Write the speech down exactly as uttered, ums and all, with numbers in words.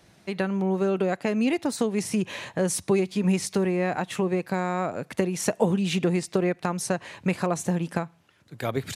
Dan mluvil, do jaké míry to souvisí s pojetím historie a člověka, který se ohlíží do historie. Ptám se Michala Stehlíka. Tak já bych